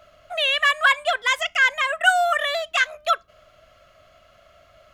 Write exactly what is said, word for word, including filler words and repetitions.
นี่มันวันหยุดราชการนะรู้หรือยังหยุด